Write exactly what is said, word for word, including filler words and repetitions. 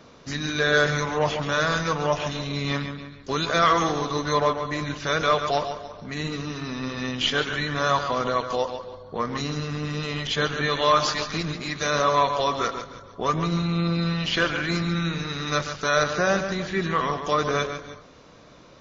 بسم الله الرحمن الرحيم قل أعوذ برب الفلق من شر ما خلق ومن شر غاسق إذا وقب ومن شر النفاثات في العقد